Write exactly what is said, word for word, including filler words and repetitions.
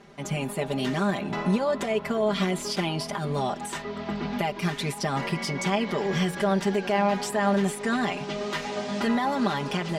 nineteen seventy-nine, your decor has changed a lot. That country-style kitchen table has gone to the garage sale in the sky. The melamine cabinet